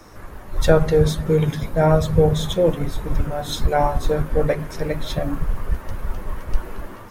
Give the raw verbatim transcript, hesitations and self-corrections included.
Charters built large box stores with a much larger product selection.